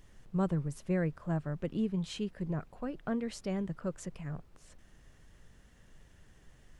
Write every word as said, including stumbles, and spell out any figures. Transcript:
Mother was very clever, but even she could not quite understand the cook's accounts.